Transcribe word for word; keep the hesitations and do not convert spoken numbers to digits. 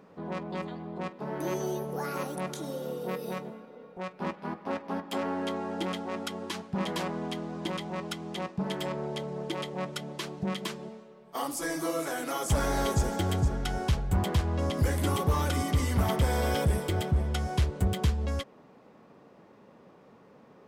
I'm single and not searching. Make nobody be my baby.